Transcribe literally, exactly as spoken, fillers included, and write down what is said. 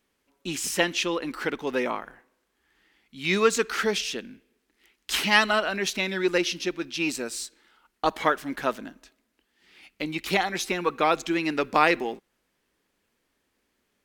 essential and critical they are. You as a Christian cannot understand your relationship with Jesus apart from covenant. And you can't understand what God's doing in the Bible